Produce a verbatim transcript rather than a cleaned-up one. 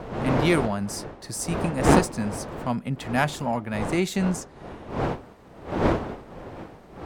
and dear ones to seeking assistance from international organizations